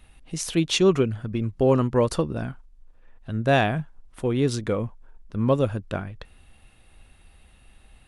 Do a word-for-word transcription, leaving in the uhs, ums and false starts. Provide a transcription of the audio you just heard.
His three children had been born and brought up there, and there, four years ago, the mother had died.